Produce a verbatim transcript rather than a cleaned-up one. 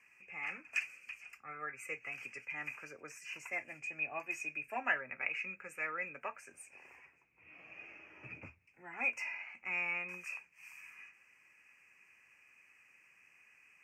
Pam. I've already said thank you to Pam because it was she sent them to me obviously before my renovation because they were in the boxes. Right, and